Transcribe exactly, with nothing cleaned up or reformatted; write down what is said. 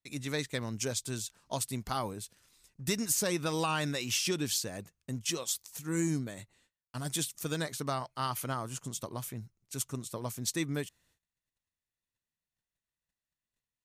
Ricky Gervais came on dressed as Austin Powers, didn't say the line that he should have said, and just threw me. And I just, for the next about half an hour, I just couldn't stop laughing. Just couldn't stop laughing. Stephen Merchant.